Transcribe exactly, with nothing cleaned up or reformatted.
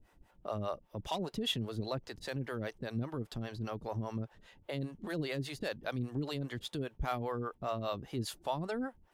uh, a politician, was elected senator a, a number of times in Oklahoma, and really, as you said, I mean, really understood power. Uh, his father